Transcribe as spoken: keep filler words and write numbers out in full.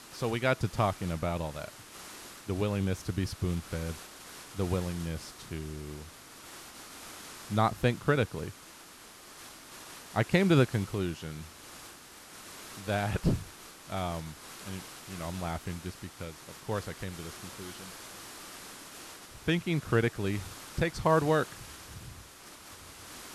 So we got to talking about all that. The willingness to be spoon-fed. The willingness to not think critically. I came to the conclusion that, um, and, you know, I'm laughing just because, of course, I came to this conclusion. Thinking critically takes hard work.